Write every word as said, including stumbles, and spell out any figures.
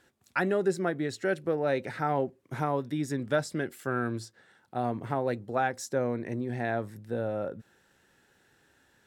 I know this might be a stretch, but like how how these investment firms, um, how like Blackstone, and you have the